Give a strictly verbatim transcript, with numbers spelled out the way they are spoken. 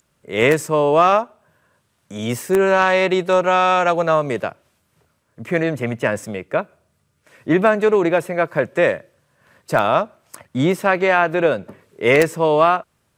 에서와 이스라엘이더라 라고 나옵니다. 표현이 좀 재밌지 않습니까? 일반적으로 우리가 생각할 때, 자, 이삭의 아들은 에서와